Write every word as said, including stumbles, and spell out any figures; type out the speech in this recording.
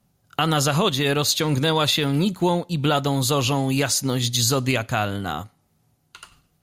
A na zachodzie rozciągnęła się nikłą i bladą zorzą jasność zodyakalna.